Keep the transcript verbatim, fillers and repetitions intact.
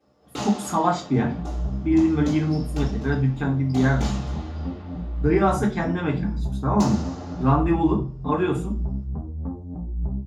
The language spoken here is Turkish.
Çok salaş bir yer. Bildiğim böyle yirmi otuz metrekare dükkan gibi bir yer. Dayı aslında kendine mekan açmış, tamam mı? Randevulu arıyorsun.